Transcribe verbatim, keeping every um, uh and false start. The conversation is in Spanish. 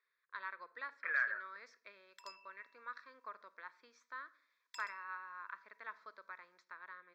a largo plazo, claro. Sino es eh, componer tu imagen cortoplacista para hacerte la foto para Instagram.